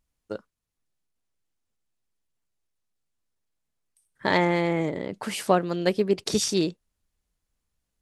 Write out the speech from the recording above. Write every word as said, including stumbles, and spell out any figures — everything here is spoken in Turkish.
He, kuş formundaki bir kişi.